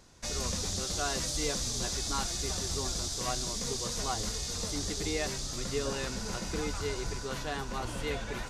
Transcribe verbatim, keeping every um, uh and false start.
Приглашаю всех на пятнадцатый сезон танцевального клуба «Слайд». В сентябре мы делаем открытие и приглашаем вас всех прийти